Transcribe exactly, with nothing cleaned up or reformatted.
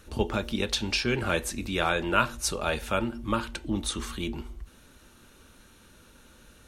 propagierten Schönheitsidealen nachzueifern, macht unzufrieden.